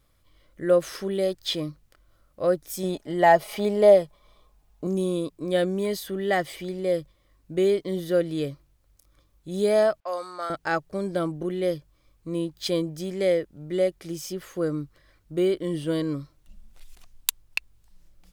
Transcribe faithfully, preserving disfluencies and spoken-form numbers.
Lofulece oti lafile ni nyamie su lafile be nzolie ye oma akundabule ni tiendile blacklist fuem be nzoenu.